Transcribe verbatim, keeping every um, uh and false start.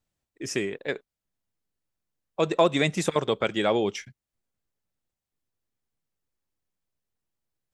Sì, eh, o, di- o diventi sordo o perdi la voce.